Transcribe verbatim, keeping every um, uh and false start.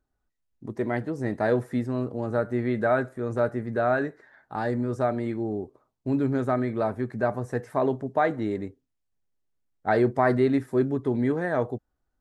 Botei mais de duzentos. Aí eu fiz uma- umas atividades, fiz umas atividades. Aí meus amigos, um dos meus amigos lá viu que dava certo e falou pro pai dele. Aí o pai dele foi e botou mil real.